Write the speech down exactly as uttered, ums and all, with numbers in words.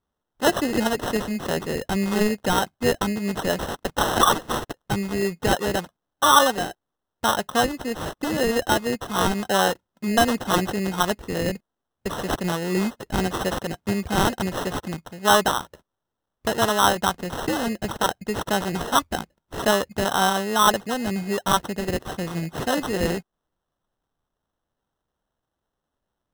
First, we have expression started, and we got it under the chest, and we got rid of all of it. But according to the spirit, every time, uh, many times when you have a period, it's just going to loop, and it's just going to implant, and it's just going to grow back. But what a lot of doctors do is that this doesn't happen. So there are a lot of women who, after they get excision surgery,